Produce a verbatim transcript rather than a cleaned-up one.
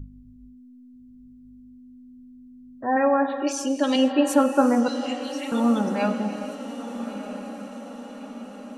É, eu acho que sim, também pensando também nas pessoas, né?